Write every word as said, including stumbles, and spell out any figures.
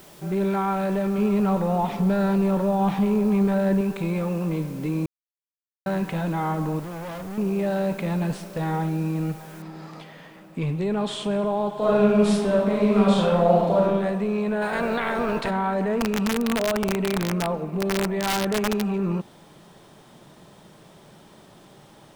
بالعالمين الرحمن الرحيم مالك يوم الدين إياك نعبد وإياك نستعين اهدنا الصراط المستقيم صراط الذين أنعمت عليهم غير المغضوب عليهم